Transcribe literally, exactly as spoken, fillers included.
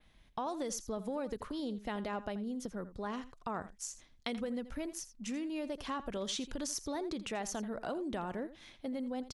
All this Blauvor the queen found out by means of her black arts, and when the prince drew near the capital, she put a splendid dress on her own daughter, and then went